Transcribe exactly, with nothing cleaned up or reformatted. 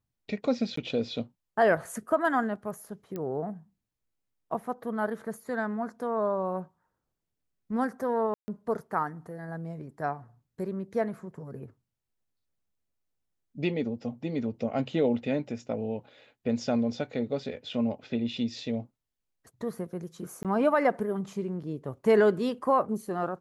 Che cosa è successo? Allora, siccome non ne posso più, ho fatto una riflessione molto, molto importante nella mia vita per i miei piani futuri. Dimmi tutto, dimmi tutto. Anch'io ultimamente stavo pensando a un sacco di cose, sono felicissimo. Tu sei felicissimo. Io voglio aprire un ciringhito. Te lo dico, mi sono